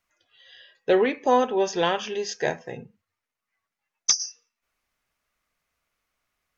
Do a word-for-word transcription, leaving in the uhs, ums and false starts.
The report was largely scathing.